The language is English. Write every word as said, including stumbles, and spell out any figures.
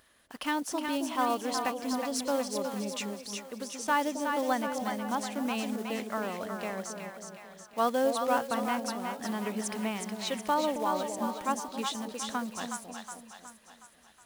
A council being held respecting the disposal of the new troops, it was decided that the Lennox men must remain with their Earl in garrison, while those brought by Maxwell and under his command should follow Wallace in the prosecution of his conquests.